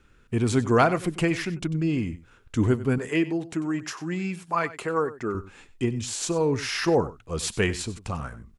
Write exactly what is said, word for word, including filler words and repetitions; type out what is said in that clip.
It is a gratification to me to have been able to retrieve my character in so short a space of time.